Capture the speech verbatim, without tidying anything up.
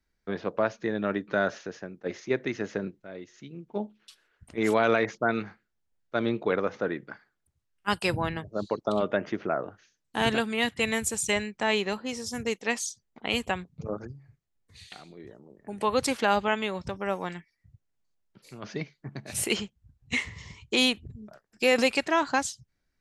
Mis papás tienen ahorita sesenta y siete y sesenta y cinco. Igual ahí están también cuerdas hasta ahorita. Ah, qué bueno. No están portando tan chiflados. Ah, los míos tienen sesenta y dos y sesenta y tres. Ahí están. ¿No, sí? Ah, muy bien, muy bien. Un poco chiflados para mi gusto, pero bueno. ¿No, sí? Sí. ¿Y qué, de qué trabajas?